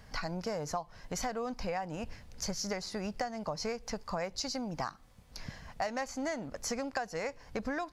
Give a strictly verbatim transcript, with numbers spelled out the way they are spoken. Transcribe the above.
단계에서 새로운 대안이 제시될 수 있다는 것이 특허의 취지입니다. 엠에스는 지금까지 블록